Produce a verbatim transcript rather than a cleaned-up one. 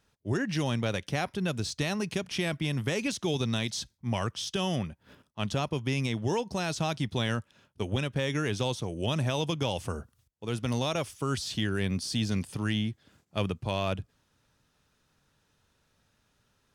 We're joined by the captain of the Stanley Cup champion Vegas Golden Knights, Mark Stone. On top of being a world-class hockey player, the Winnipegger is also one hell of a golfer. Well, there's been a lot of firsts here in season three of the pod.